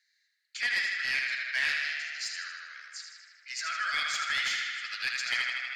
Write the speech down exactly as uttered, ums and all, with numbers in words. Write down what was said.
Kenneth reacted badly to the steroids. He's under observation for the next hour.